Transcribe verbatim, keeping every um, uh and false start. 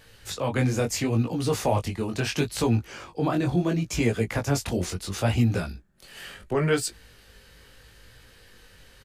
Organisationen um sofortige Unterstützung, um eine humanitäre Katastrophe zu verhindern. Bundes